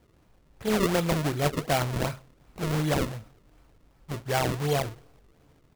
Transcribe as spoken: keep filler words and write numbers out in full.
นี่มันมันหยุดราชการนะไม่รู้ยังหยุดยาวด้วย